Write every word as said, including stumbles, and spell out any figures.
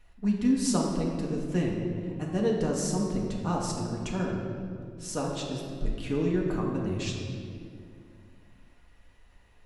We do something to the thing, and then it does something to us in return. Such is the peculiar combination.